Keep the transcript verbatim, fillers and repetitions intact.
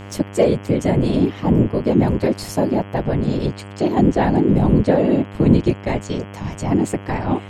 축제 이틀 전이 한국의 명절 추석이었다 보니 이 축제 현장은 명절 분위기까지 더하지 않았을까요?